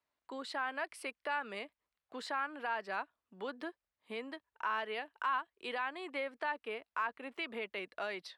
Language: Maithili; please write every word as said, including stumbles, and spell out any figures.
कुषाणक सिक्कामे कुषाण राजा, बुद्ध, हिन्द, आर्य आ ईरानी देवता के आकृति भेटैत अछि।